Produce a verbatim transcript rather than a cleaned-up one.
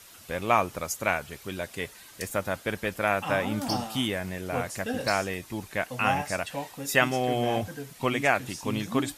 per l'altra strage, quella che è stata perpetrata ah, in Turchia, nella capitale turca Ankara. Siamo collegati con il corrispondente